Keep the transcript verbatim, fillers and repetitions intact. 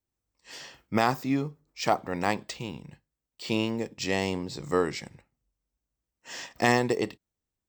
Matthew chapter nineteen, King James Version. And it